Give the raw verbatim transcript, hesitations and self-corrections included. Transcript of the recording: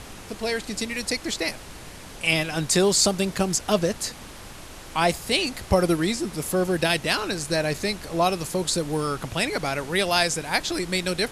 the players continue to take their stand. And until something comes of it, I think part of the reason the fervor died down is that I think a lot of the folks that were complaining about it realized that actually it made no difference.